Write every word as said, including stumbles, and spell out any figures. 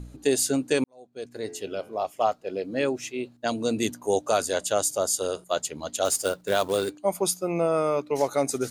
Suntem la o petrecere la fratele meu și ne-am gândit cu ocazia aceasta să facem această treabă. Am fost în, într-o vacanță de